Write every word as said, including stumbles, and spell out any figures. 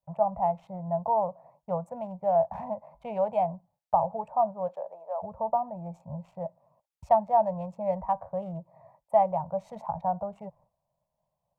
状态是能够有这么一个就有点保护创作者的一个乌托邦的一个形式。像这样的年轻人，他可以在两个市场上都去